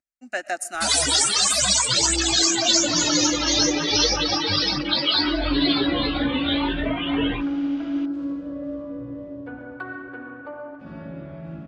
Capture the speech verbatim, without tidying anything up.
but that's not